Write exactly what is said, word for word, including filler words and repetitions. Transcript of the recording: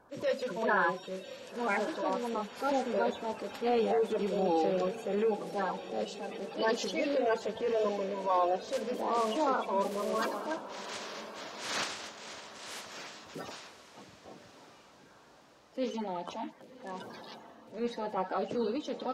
Люк, так, точно. Значить, діти наша Кіра намалювала. Ще десь інша форма маска. Це жіноча. Так. Вийшло так, а чоловіче трохи.